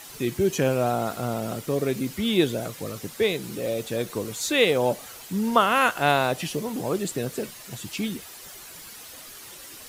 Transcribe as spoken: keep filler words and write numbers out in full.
Di più c'è la uh, torre di Pisa, quella che pende, c'è il Colosseo, ma uh, ci sono nuove destinazioni, la Sicilia.